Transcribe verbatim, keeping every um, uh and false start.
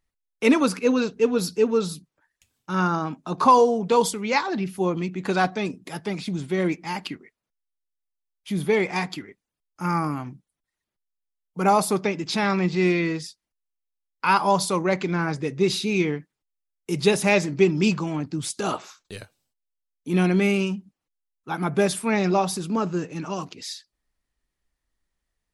And it was, it was, it was, it was um, a cold dose of reality for me because I think, I think she was very accurate. She was very accurate. Um, but I also think the challenge is, I also recognize that this year, it just hasn't been me going through stuff. Yeah. You know what I mean? Like my best friend lost his mother in August.